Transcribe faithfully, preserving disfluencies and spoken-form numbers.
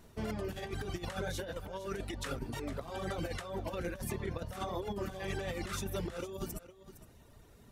एक दीवाना शेफ और किचन, खाना मैं खाऊं और रेसिपी बताऊं, नए नए डिशेस मैं रोज